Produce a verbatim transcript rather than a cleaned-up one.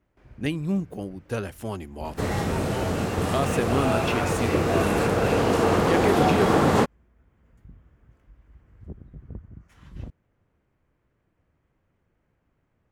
Nenhum com o telefone móvel. A semana tinha sido boa. E aquele dia...